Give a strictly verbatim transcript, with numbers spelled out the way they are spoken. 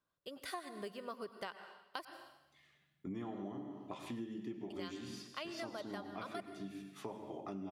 ꯏꯪꯊꯍꯟꯕꯒꯤ ꯃꯍꯨꯠꯇ Néanmoins, par fidélité pour Régis, sentiment affectif fort pour Anne